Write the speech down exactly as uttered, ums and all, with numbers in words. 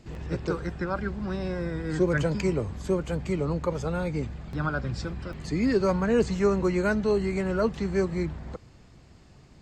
Este, este barrio, ¿cómo es? Súper tranquilo, súper tranquilo, nunca pasa nada aquí. ¿Llama la atención? Sí, de todas maneras, si yo vengo llegando, llegué en el auto y veo que